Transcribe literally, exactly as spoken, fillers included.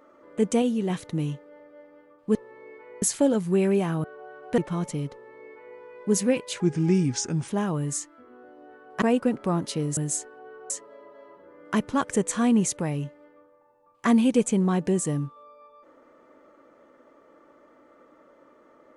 The day you left me was full of weary hours, but parted was rich with leaves and flowers, fragrant branches. I plucked a tiny spray and hid it in my bosom.